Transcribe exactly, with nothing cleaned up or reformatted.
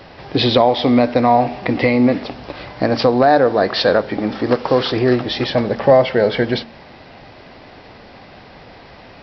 This is also methanol containment, and it's a ladder-like setup. You can, if you look closely here, you can see some of the cross rails here. Just